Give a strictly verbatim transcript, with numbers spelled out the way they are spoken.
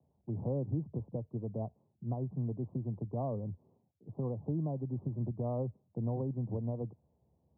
we heard his perspective about making the decision to go, and sort of he made the decision to go. The Norwegians were never